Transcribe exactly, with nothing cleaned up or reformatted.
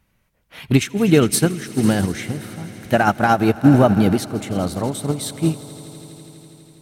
Když uviděl dcerušku mého šéfa, která právě půvabně vyskočila z Rolls Royceky,